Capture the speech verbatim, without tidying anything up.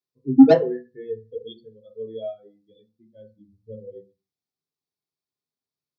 Invitato es que especialista en oratoria y dialéctica, es divulgador